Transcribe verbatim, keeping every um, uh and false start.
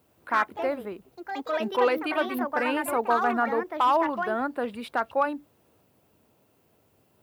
Cap T V. Em coletiva de imprensa, o governador Paulo Dantas destacou a